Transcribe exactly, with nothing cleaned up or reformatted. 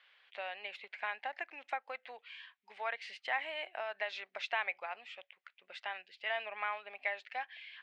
нещо и така нататък, но това, което говорех с тях е, а, даже баща ми главно, защото като баща на дъщеря е нормално да ми каже така,